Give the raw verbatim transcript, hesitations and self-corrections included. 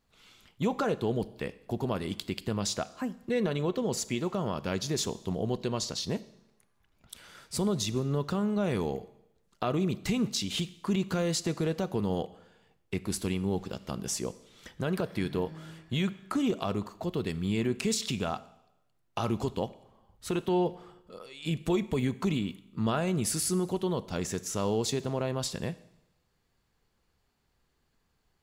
良かれと思ってここまで生きてきてました、はい、で何事もスピード感は大事でしょうとも思ってましたしね。その自分の考えをある意味天地ひっくり返してくれたこのエクストリームウォークだったんですよ。何かっていうと、ゆっくり歩くことで見える景色があること、それと一歩一歩ゆっくり前に進むことの大切さを教えてもらいましてね。